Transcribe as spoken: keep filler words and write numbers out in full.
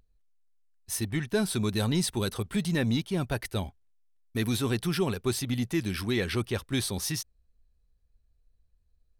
Ces bulletins se modernisent pour être plus dynamiques et impactants. Mais vous aurez toujours la possibilité de jouer à Joker Plus en système.